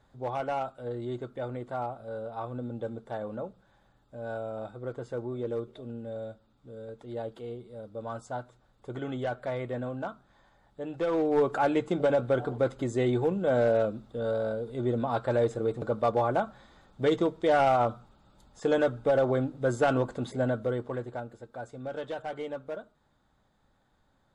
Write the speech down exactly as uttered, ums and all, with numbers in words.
በኋላ የኢትዮጵያ ሁኔታ አሁንም እንደምታየው ነው ህብረተሰቡ የለውጡን ጥያቄ በማንሳት ትግሉን ያካሄደ ነውና እንደው ቃሊቲን በነበርክበት ጊዜ ይሁን ኢብን ማዕከላዊ እስር ቤት ገባ በኋላ በኢትዮጵያ ስለነበረ ወይም በዛን ወቅትም ስለነበረ የፖለቲካ እንቅስቃሴ መረጃ ታገኝ ነበር